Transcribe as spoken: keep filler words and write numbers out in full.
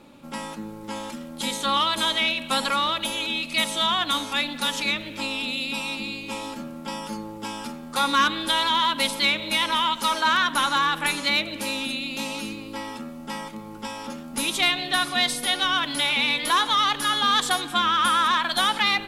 Ci sono dei padroni che sono un po' incoscienti, comandano, bestemmiano con la bava fra i denti, dicendo a queste donne l'amor non lo son far, dovrebbe